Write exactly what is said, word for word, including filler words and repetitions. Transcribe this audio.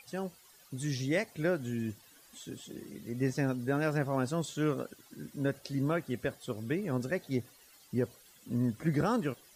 question du GIEC, là, du, sur, sur les dernières informations sur notre climat qui est perturbé. On dirait qu'il y a une plus grande